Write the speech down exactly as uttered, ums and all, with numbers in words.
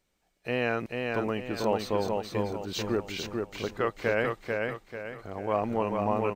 And, and the link is also, also in the description. description. Click OK. OK. OK. Uh, well, I'm going to monitor.